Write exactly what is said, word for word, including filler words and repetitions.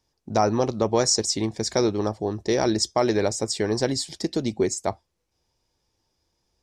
Dalmor, dopo essersi rinfrescato ad una fonte alle spalle della stazione, salì sul tetto di questa.